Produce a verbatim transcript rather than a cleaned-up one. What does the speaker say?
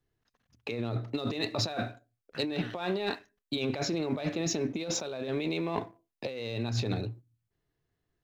que no, no tiene, o sea, en España y en casi ningún país tiene sentido salario mínimo eh, nacional.